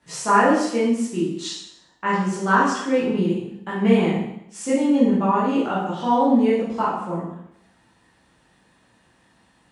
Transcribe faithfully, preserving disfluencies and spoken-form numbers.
Silas Finn's speech. At his last great meeting, a man, sitting in the body of the hall near the platform,